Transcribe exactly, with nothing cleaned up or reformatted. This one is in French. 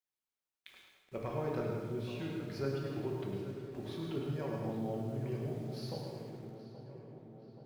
La parole est à Monsieur Xavier Breton, pour soutenir l'amendement numéro cent.